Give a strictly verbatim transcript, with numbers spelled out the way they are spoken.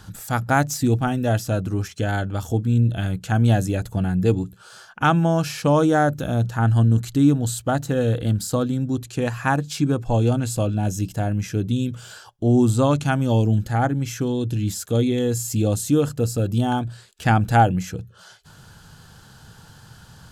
فقط سی و پنج درصد رشد کرد و خب این کمی اذیت کننده بود. اما شاید تنها نکته مثبت امسال این بود که هر چی به پایان سال نزدیکتر می شدیم اوضاع کمی آرومتر می شد، ریسکای سیاسی و اقتصادی هم کمتر می شد.